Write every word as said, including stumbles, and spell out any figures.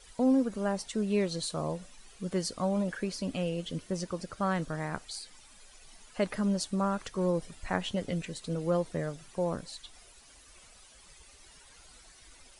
Only with the last two years or so, with his own increasing age and physical decline perhaps, had come this marked growth of passionate interest in the welfare of the forest.